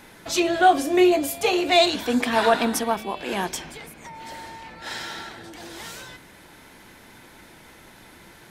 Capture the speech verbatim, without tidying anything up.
She loves me and Stevie. I think I want him to have what we had.